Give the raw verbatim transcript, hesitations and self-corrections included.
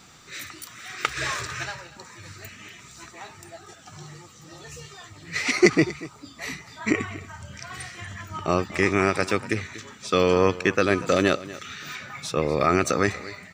Oke mga kacokti. So kita lang tahu nya. So angat sa way.